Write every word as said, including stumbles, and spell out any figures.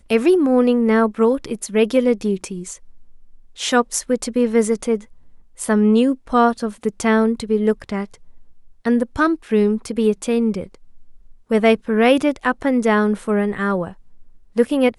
Every morning now brought its regular duties. Shops were to be visited, some new part of the town to be looked at, and the pump room to be attended, where they paraded up and down for an hour, looking at